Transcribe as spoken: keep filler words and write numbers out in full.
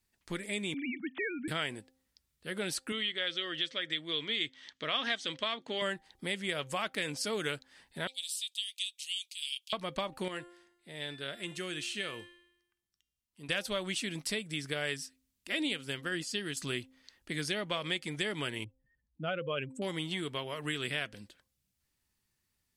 put any behind it. They're going to screw you guys over just like they will me. But I'll have some popcorn, maybe a vodka and soda, and I'm going to sit there and get drunk, pop my popcorn, and uh, enjoy the show. And that's why we shouldn't take these guys, any of them, very seriously, because they're about making their money, not about informing you about what really happened.